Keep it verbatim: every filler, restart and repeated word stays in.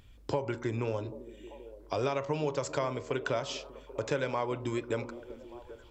publicly known. A lot of promoters call me for the clash. I tell them I will do it. Them